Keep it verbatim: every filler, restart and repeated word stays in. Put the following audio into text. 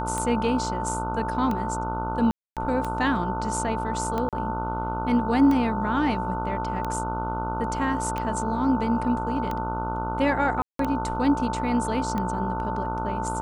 sagacious, the calmest, the more profound decipher slowly, and when they arrive with their text, the task has long been completed. There are already twenty translations on the public place,